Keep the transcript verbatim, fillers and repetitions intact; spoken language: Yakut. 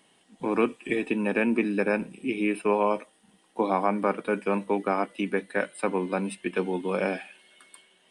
Урут иһэтиннэрэн-биллэрэн иһии суоҕар куһаҕан барыта дьон кулгааҕар тиийбэккэ сабыллан испитэ буолуо ээ